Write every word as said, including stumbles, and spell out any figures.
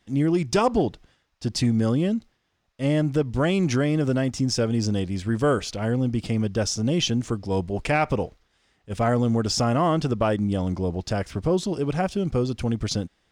nearly doubled to two million, and the brain drain of the nineteen seventies and eighties reversed. Ireland became a destination for global capital. If Ireland were to sign on to the Biden-Yellen global tax proposal, it would have to impose a twenty percent